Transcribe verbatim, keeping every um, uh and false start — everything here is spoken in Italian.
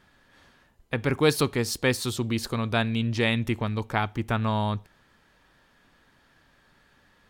È per questo che spesso subiscono danni ingenti quando capitano